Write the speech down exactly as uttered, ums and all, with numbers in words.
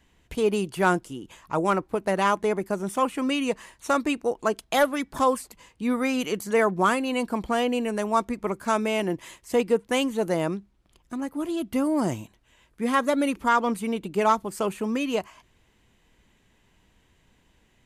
pity junkie. I want to put that out there because on social media, some people, like every post you read, it's they're whining and complaining and they want people to come in and say good things to them. I'm like, what are you doing? If you have that many problems, you need to get off of social media.